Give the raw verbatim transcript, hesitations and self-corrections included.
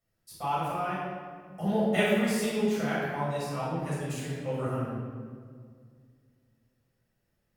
Spotify, almost every single track on this album has been streamed over a hundred.